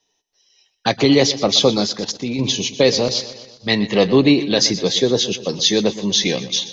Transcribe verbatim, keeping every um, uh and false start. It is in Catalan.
Aquelles persones que estiguin suspeses mentre duri la situació de suspensió de funcions.